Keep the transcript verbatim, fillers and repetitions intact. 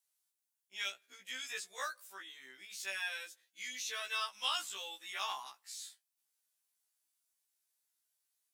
you know, who do this work for you. He says, you shall not muzzle the ox.